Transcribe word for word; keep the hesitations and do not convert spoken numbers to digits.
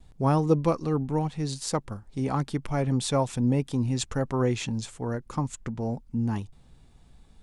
While the butler brought his supper, he occupied himself in making his preparations for a comfortable night.